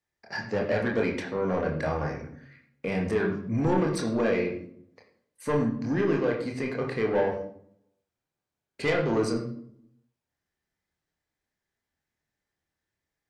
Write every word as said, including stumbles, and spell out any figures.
that everybody turn on a dime, and they're moments away from really, like, you think, okay, well, cannibalism,